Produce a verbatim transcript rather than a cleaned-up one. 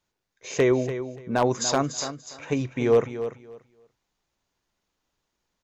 Llyw, nawddsant, rheibiwr.